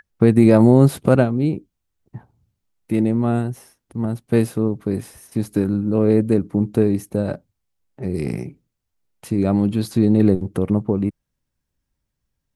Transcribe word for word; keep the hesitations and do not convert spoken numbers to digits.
Pues digamos, para mí tiene más, más peso, pues si usted lo ve desde el punto de vista, eh, si digamos yo estoy en el entorno político,